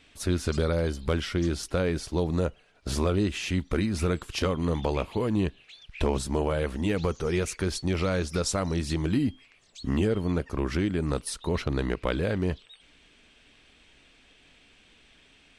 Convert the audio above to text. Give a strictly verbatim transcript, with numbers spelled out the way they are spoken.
Цы, собираясь в большие стаи, словно зловещий призрак в черном балахоне, то взмывая в небо, то резко снижаясь до самой земли, нервно кружили над скошенными полями,